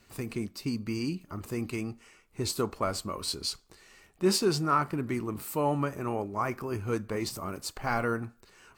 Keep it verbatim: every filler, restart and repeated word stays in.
thinking T B. I'm thinking histoplasmosis. This is not going to be lymphoma in all likelihood based on its pattern.